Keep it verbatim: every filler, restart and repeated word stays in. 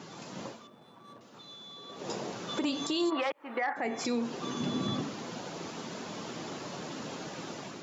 Прикинь, я тебя хочу.